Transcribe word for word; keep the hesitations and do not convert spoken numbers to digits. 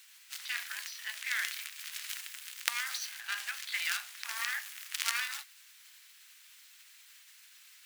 temperance, and purity. Ars Noctua for Lyle